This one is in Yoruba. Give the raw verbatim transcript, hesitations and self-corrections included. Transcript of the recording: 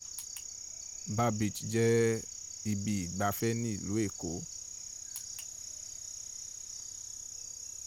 Bar Beach jẹ́ ibi ìgbafẹ́ ní ìlú Èkó.